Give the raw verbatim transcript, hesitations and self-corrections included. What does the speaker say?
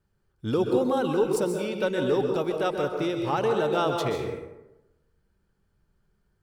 લોકોમાં લોકસંગીત અને લોકકવિતા પ્રત્યે ભારે લગાવ છે.